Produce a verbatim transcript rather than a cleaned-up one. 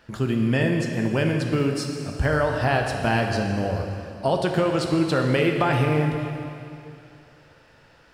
including men's and women's boots, apparel, hats, bags, and more. All Tecovas boots are made by hand